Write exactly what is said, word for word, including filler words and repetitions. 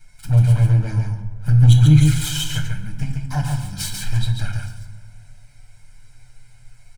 and was grief-stricken at the awfulness of his death.